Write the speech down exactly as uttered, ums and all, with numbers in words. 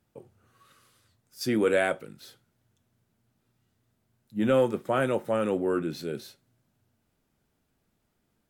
See what happens. You know, the final, final word is this.